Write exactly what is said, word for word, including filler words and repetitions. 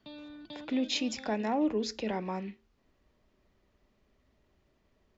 включить канал русский роман